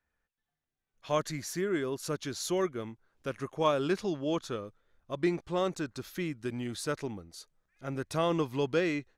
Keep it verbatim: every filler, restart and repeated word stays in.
Hearty cereals such as sorghum that require little water are being planted to feed the new settlements, and the town of Lobey